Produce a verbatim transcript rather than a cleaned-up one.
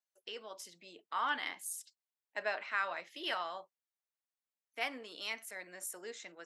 able to be honest about how I feel, then the answer and the solution was